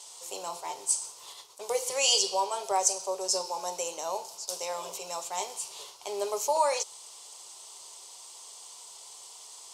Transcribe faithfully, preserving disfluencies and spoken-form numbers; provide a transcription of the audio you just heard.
female friends. Number three is woman browsing photos of women they know, so their own female friends. And number four is